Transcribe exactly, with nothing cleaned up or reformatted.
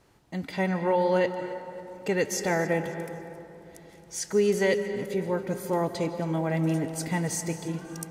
and kind of roll it, get it started. Squeeze it. If you've worked with floral tape, you'll know what I mean. It's kind of sticky.